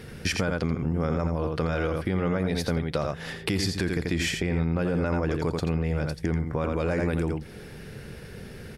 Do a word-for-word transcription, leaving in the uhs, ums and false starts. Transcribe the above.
Ismertem, nyilván nem hallottam erről a filmről, megnéztem itt a készítőket is, én nagyon nem vagyok otthon a német filmiparban, a legnagyobb